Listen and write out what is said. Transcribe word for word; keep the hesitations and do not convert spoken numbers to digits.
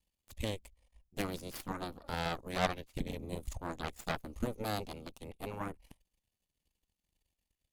peak, there was this sort of uh, reality T V move toward like self-improvement and looking inward.